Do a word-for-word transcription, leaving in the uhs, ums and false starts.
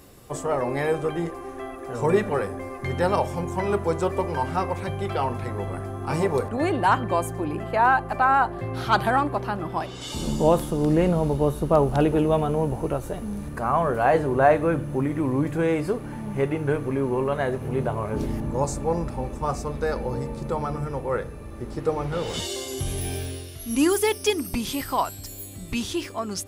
ৰঙেৰে যদি ভৰি পৰে তেতিয়াহ'লে অসমখনলৈ পৰ্যটক নহা কথা কি কাৰণ থাকিব পাৰে আহিবই দুই লাখ গছ পুলি সেয়া এটা সাধাৰণ কথা নহয় গছ ৰুলেই নহ'ব গছজোপা উভালি পেলোৱা মানুহ বহুত আছে গাঁৱৰ ৰাইজ ওলাই গৈ পুলিটো ৰুই থৈ আহিছোঁ সেইদিন ধৰি পুলি উঘলোৱা নাই আজি পুলি ডাঙৰ হৈ গৈছে গছ বন ধ্বংস আচলতে অশিক্ষিত মানুহে নকৰে শিক্ষিত মানুহে কৰে নিউজ এইটিন বিশেষত বিশেষ অনুষ্ঠান